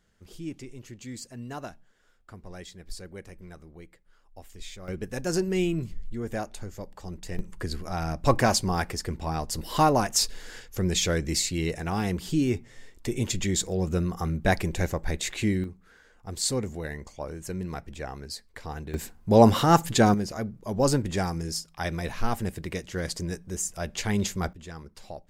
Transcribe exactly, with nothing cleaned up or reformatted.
I'm here to introduce another compilation episode. We're taking another week off this show, but that doesn't mean you're without Tofop content, because uh, Podcast Mike has compiled some highlights from the show this year, and I am here to introduce all of them. I'm back in Tofop H Q. I'm sort of wearing clothes. I'm in my pajamas, kind of. Well, I'm half pajamas. I, I was in pajamas. I made half an effort to get dressed, and that this I changed for my pajama top.